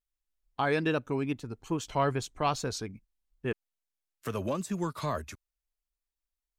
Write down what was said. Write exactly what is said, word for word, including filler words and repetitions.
I ended up going into the post-harvest processing. For the ones who work hard to